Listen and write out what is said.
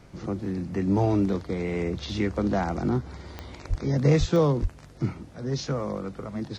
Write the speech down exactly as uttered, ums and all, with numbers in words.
a fronte del, del mondo che ci circondava, no? E adesso, adesso naturalmente